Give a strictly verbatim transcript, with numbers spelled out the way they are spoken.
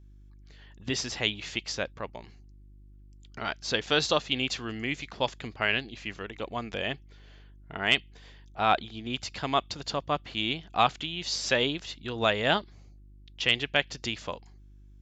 this is how you fix that problem. All right, so first off, you need to remove your cloth component if you've already got one there. All right, uh, you need to come up to the top up here. After you've saved your layout, change it back to default.